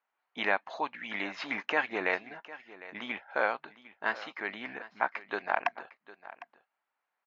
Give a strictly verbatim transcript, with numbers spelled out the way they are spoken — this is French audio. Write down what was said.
Il a produit les îles Kerguelen, l'île Heard ainsi que l'île McDonald.